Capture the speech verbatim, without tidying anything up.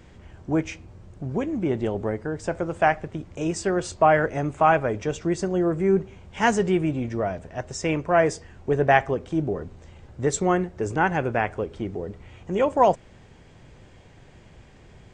which wouldn't be a deal breaker except for the fact that the Acer Aspire M five I just recently reviewed has a D V D drive at the same price with a backlit keyboard. This one does not have a backlit keyboard, and the overall